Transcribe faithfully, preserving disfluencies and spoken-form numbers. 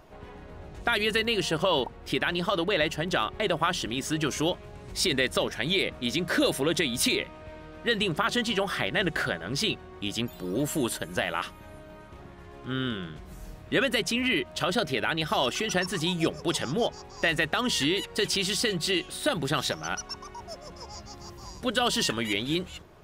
大约在那个时候，铁达尼号的未来船长爱德华·史密斯就说：“现在造船业已经克服了这一切，认定发生这种海难的可能性已经不复存在了。”嗯，人们在今日嘲笑铁达尼号宣传自己永不沉没，但在当时，这其实甚至算不上什么。不知道是什么原因，